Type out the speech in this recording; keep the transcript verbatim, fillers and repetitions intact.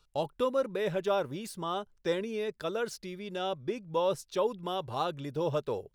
October બે હજાર વીસમાં, તેણીએ કલર્સ ટીવીના બિગ બોસ ચૌદમાં ભાગ લીધો હતો.